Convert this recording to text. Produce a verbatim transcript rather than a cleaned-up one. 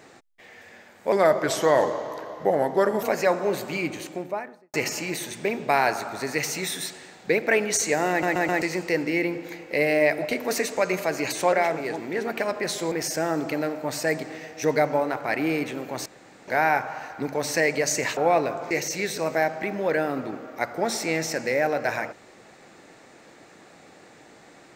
Olá pessoal, bom, agora eu vou fazer alguns vídeos com vários exercícios bem básicos, exercícios bem para iniciantes, para vocês entenderem é, o que, que vocês podem fazer só mesmo, mesmo aquela pessoa começando, que ainda não consegue jogar bola na parede, não consegue jogar, não consegue acertar a bola, exercícios ela vai aprimorando a consciência dela, da raquete,